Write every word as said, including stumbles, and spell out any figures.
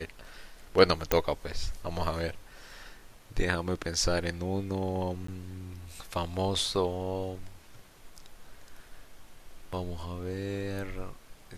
Bueno, me toca pues. Vamos a ver. Déjame pensar en uno mm, famoso. Vamos a ver.